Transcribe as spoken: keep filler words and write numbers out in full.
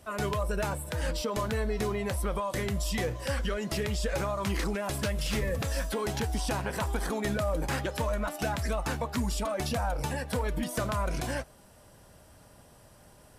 منو باز دست شما نمیدونین اسم واقع این چیه، یا اینکه این شعرها رو میخونه اصلا کیه؟ تویی که تو شهر خفه خونی لال، یا توی مسلخا با گوشهای کر، توی بی ثمر